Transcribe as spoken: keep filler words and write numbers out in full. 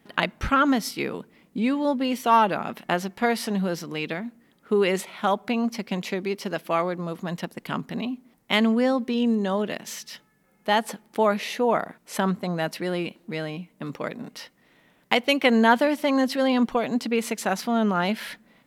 I promise you, you will be thought of as a person who is a leader, who is helping to contribute to the forward movement of the company, and will be noticed. That's for sure something that's really, really important. I think another thing that's really important to be successful in life